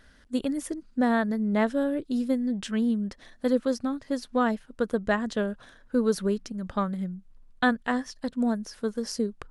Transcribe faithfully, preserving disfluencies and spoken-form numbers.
The innocent man never even dreamed that it was not his wife but the badger who was waiting upon him, and asked at once for the soup.